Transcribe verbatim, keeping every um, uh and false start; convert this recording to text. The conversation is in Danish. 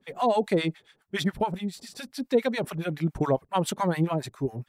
Åh, okay. Hvis vi prøver, fordi så, så dækker vi ham for det der lille pull-up. Nå, så kommer jeg hele vejen til kurven.